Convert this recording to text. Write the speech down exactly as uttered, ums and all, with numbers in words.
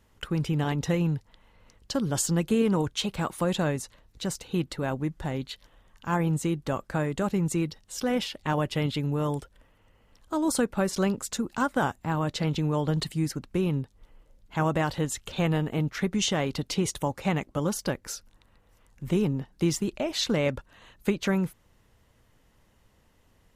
twenty nineteen. To listen again or check out photos, just head to our webpage, rnz.co.nz slash Our Changing World. I'll also post links to other Our Changing World interviews with Ben. How about his cannon and trebuchet to test volcanic ballistics? Then there's the Ash Lab, featuring